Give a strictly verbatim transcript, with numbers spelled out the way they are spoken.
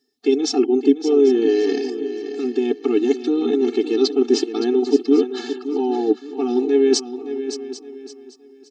¿Tienes algún tipo de, de proyecto en el que quieras participar en un futuro? ¿O para dónde ves?